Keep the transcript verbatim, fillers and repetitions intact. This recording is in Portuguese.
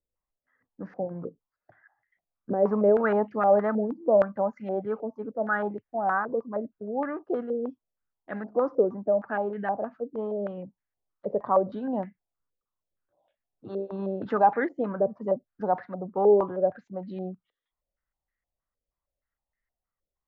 no fundo. Mas o meu whey atual, ele é muito bom. Então, assim, ele eu consigo tomar ele com água, tomar ele puro, que ele é muito gostoso. Então, pra ele dá pra fazer essa caldinha e jogar por cima. Dá pra fazer, jogar por cima do bolo, jogar por cima de.